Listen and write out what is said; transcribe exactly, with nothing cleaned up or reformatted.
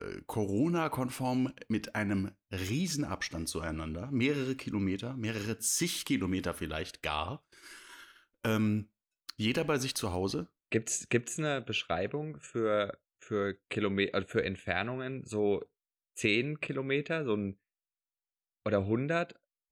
Corona-konform mit einem Riesenabstand zueinander, mehrere Kilometer, mehrere zig Kilometer vielleicht gar. Ähm, jeder bei sich zu Hause. Gibt's, gibt's eine Beschreibung für, für Kilometer, für Entfernungen, so zehn Kilometer, so ein oder hundert?